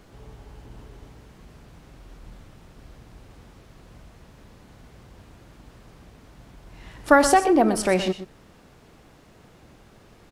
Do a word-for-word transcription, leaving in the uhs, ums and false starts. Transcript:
For our second demonstration,